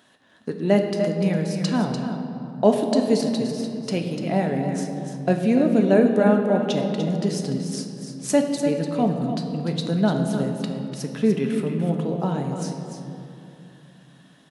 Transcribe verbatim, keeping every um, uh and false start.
that led to the nearest town, offered to visitors taking airings a view of a low brown object in the distance, said to be the convent in which the nuns lived, secluded from mortal eyes.